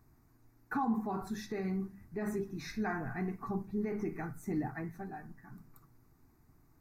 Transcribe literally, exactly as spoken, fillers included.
Kaum vorzustellen, dass sich die Schlange eine komplette Gazelle einverleiben kann.